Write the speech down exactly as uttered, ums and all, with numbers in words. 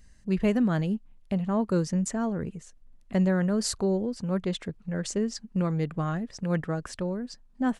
We pay the money, and it all goes in salaries. And there are no schools, nor district nurses, nor midwives, nor drugstores, nothing.